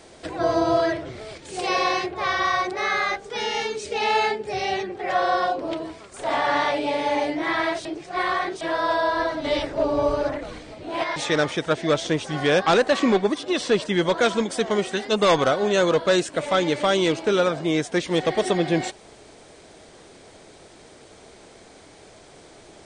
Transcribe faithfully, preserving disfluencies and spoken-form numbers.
Dzisiaj nam się trafiła szczęśliwie, ale też i mogło być nieszczęśliwie, bo każdy mógł sobie pomyśleć, no dobra, Unia Europejska, fajnie, fajnie, już tyle lat w niej jesteśmy, to po co będziemy